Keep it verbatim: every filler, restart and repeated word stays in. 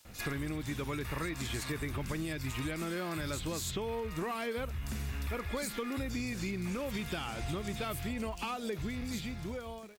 Tre minuti dopo le tredici siete in compagnia di Giuliano Leone e la sua Soul Driver per questo lunedì di novità, novità fino alle quindici, due ore.